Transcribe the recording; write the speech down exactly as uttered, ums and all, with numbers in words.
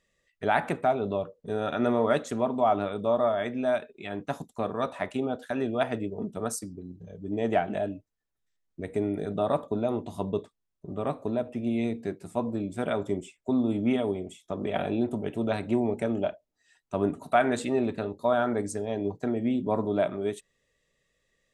العك بتاع الإدارة. أنا ما وعدتش برضو على إدارة عدلة يعني تاخد قرارات حكيمة تخلي الواحد يبقى متمسك بال- بالنادي على الأقل. لكن إدارات كلها متخبطة، إدارات كلها بتيجي إيه، ت- تفضي الفرقة وتمشي، كله يبيع ويمشي. طب يعني اللي أنتوا بعتوه ده هتجيبوا مكانه؟ لا. طب قطاع الناشئين اللي كان قوي عندك زمان مهتم بيه برضه؟ لا، ما بقتش